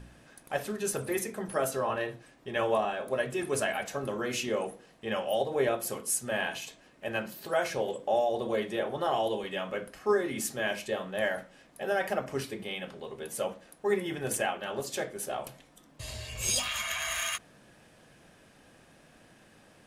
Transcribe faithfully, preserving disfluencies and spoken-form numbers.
I threw just a basic compressor on it. You know, uh, what I did was I, I turned the ratio, you know, all the way up so it's smashed, and then threshold all the way down. Well, not all the way down, but pretty smashed down there. And then I kind of pushed the gain up a little bit. So we're going to even this out. Now let's check this out.